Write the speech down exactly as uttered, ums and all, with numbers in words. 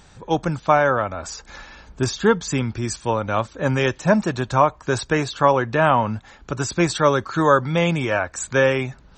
opened fire on us. The strip seemed peaceful enough, and they attempted to talk the space trawler down, but the space trawler crew are maniacs. They...